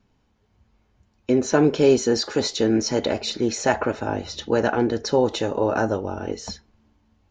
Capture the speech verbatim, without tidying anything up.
In some cases Christians had actually sacrificed, whether under torture or otherwise.